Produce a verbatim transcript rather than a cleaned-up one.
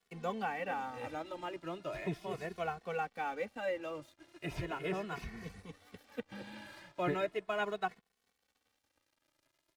Indonga era. Hablando mal y pronto, ¿eh? Joder, con la, con la cabeza de los de la zona. Por no decir palabrotas